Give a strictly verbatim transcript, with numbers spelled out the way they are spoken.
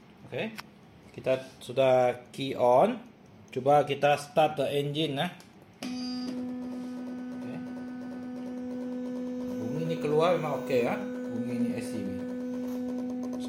Okay, kita sudah key on. Coba kita start the engine nah. Okay. Bunyi ini keluar memang oke okay, ya. Bunyi ini S C V.